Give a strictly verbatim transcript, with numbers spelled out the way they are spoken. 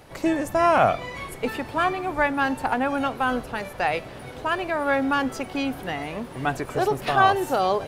How cute is that? If you're planning a romantic, I know we're not Valentine's Day, planning a romantic evening, romantic Christmas little bath. Candle